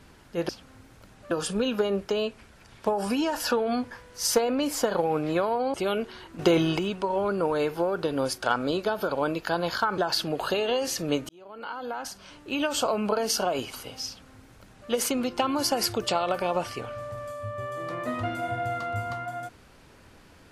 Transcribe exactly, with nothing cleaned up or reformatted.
de dos mil veinte por vía Zoom se me reunió del libro nuevo de nuestra amiga Verónica Neham. Las mujeres me dieron alas y los hombres raíces. Les invitamos a escuchar la grabación.